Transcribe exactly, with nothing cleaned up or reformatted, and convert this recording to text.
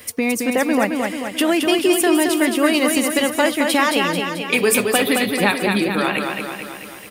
Experience with everyone. everyone. Julie, thank you so much for joining us. It's been a pleasure chatting. It was a pleasure to chat with you, Veronica.